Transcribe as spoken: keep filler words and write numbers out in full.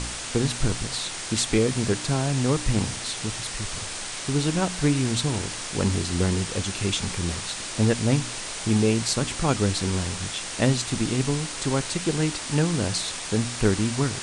For this purpose, he spared neither time nor pains with his pupil. He was about three years old when his learned education commenced, and at length he made such progress in language as to be able to articulate no less than thirty words.